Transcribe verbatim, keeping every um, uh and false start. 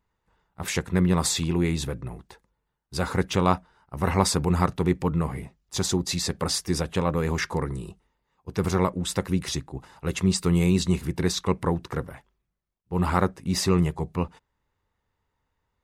Avšak neměla sílu jej zvednout. Zachrčela a vrhla se Bonhartovi pod nohy. Třesoucí se prsty zatěla do jeho škorní. Otevřela ústa k výkřiku, leč místo něj z nich vytryskl proud krve. Bonhart jí silně kopl